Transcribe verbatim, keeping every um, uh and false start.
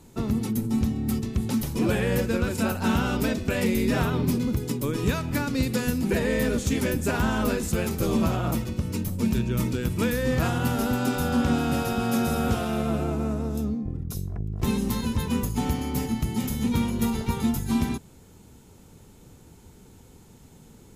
Ledere sa ame prejdam, jaka mi ben verši ven celé svetová, poďte John de Plea.